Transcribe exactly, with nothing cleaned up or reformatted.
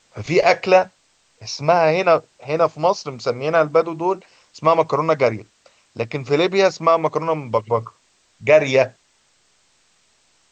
ففي اكله اسمها هنا هنا في مصر مسمينها البدو دول اسمها مكرونه جاريه، لكن في ليبيا اسمها مكرونه مبكبكه. جاريه.